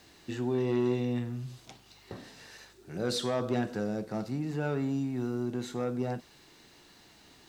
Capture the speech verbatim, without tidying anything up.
Jouer le soir bien tard quand ils arrivent, le soir bien